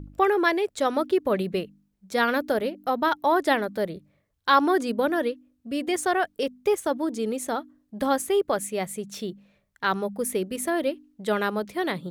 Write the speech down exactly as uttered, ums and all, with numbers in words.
ଆପଣମାନେ ଚମକି ପଡ଼ିବେ, ଜାଣତରେ ଅବା ଅଜାଣତରେ ଆମ ଜୀବନରେ ବିଦେଶର ଏତେ ସବୁ ଜିନିଷ ଧସେଇ ପଶି ଆସିଛି, ଆମକୁ ସେ ବିଷୟରେ ଜଣା ମଧ୍ୟ ନାହିଁ ।